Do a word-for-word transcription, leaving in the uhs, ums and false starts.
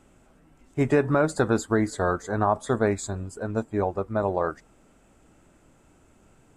He did most of his research and observations in the field of metallurgy.